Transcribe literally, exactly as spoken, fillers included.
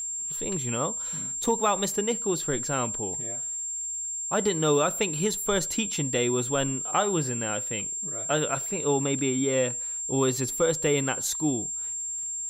things, you know. Mm. Talk about Mister Nichols, for example. Yeah. I didn't know. I think his first teaching day was when I was in there, I think. Right. I, I think, or maybe a year, or it was his first day in that school.